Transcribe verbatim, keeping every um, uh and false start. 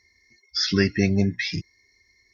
sleeping in peace.